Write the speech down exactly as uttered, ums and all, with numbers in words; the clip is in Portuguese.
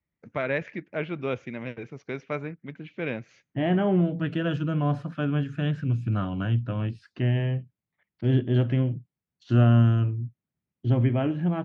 Parece que ajudou, assim, né? Mas essas coisas fazem muita diferença. É, não, uma pequena ajuda nossa faz uma diferença no final, né? Então, isso que é. Eu, eu já tenho. Já, já ouvi vários relatos